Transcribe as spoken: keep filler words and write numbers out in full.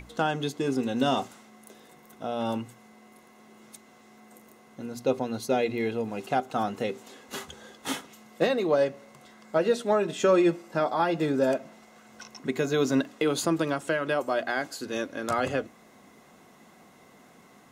time just isn't enough. Um, and the stuff on the side here is all my Kapton tape. Anyway, I just wanted to show you how I do that, because it was an it was something I found out by accident, and I have